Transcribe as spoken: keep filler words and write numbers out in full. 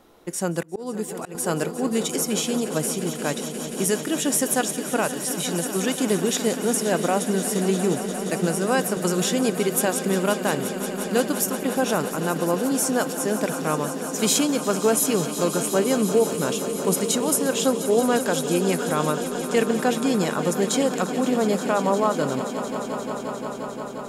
Александр Голубев, Александр Кудлич и священник Василий Ткач. Из открывшихся царских врат священнослужители вышли на своеобразную солью. Так называется возвышение перед царскими вратами. Для удобства прихожан она была вынесена в центр храма. Священник возгласил «Благословен Бог наш», после чего совершил полное кождение храма. Термин «кождение» обозначает окуривание храма ладаном.